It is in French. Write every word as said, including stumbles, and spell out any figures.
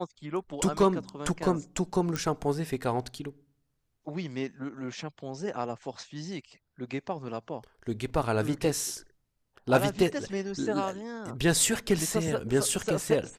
quarante kilos pour tout un mètre comme, tout quatre-vingt-quinze. Comme, tout comme le chimpanzé fait quarante kilos. Oui, mais le, le chimpanzé a la force physique. Le guépard ne l'a pas. Le guépard a la Le, vitesse. La, la vitesse, vitesse, mais elle ne sert à rien. Bien sûr qu'elle sert, ça, bien ça, sûr ça, qu'elle ça, sert.